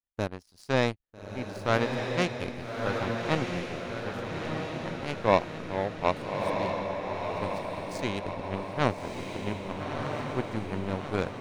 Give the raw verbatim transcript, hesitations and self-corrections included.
That is to say, he decided to vacate his President Kennedy position and take off with all possible speed, since he could see that doing nothing with the newcomer would do him no good.